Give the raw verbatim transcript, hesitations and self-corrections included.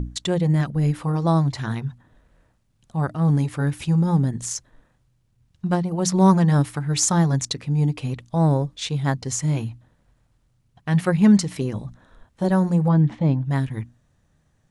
stood in that way for a long time, or only for a few moments, but it was long enough for her silence to communicate all she had to say, and for him to feel that only one thing mattered.